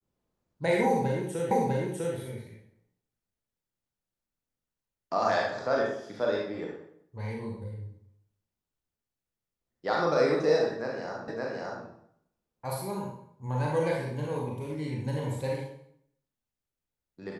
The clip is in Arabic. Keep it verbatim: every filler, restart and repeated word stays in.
بيروت بيروت سوري بيروت سوري سوري سوري. اه يعني بتختلف، في فرق كبير. بيروت بيروت. يا عم بيروت هي لبنان يا عم. اصلا ما انا بقول لك لبنان وبتقول لي لبناني مفتري.